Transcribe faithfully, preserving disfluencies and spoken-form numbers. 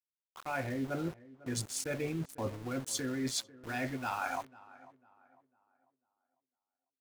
Cry Haven is the setting for the web series Ragged Isle.